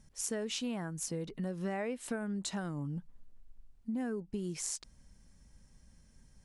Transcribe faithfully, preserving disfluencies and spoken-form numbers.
So she answered in a very firm tone, "No, beast."